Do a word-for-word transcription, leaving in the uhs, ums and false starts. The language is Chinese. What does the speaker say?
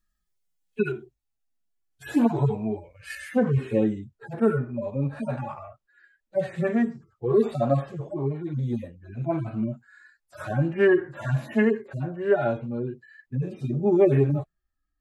这这么恐怖，是不是以他这脑洞太大了。但其实我又想到是会不会是演员他把什么残肢、残肢、残肢啊，什么人体部位什么